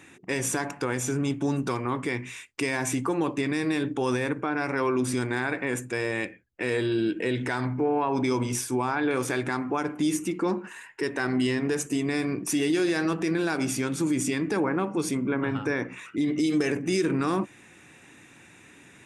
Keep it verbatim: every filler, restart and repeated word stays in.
Exacto, ese es mi punto, ¿no? Que, que así como tienen el poder para revolucionar este, el, el campo audiovisual, o sea, el campo artístico, que también destinen, si ellos ya no tienen la visión suficiente, bueno, pues Ajá. simplemente in- invertir, ¿no?